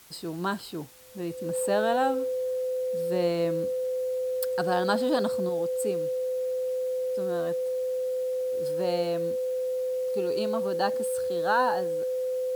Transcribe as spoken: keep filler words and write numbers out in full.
איזשהו משהו ולהתמסר אליו, ו... אבל על משהו שאנחנו רוצים. זאת אומרת, וכאילו אם עבודה כשכירה, אז